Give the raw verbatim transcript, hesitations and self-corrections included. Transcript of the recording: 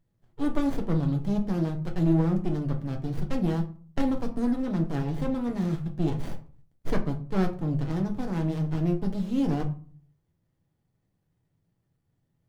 upang sa pamamagitan ng kaaliwang tinanggap natin sa Kanya ay makatulong naman tayo sa mga nakakapis, sapagkat kung gaano karami ang aming paghihirap,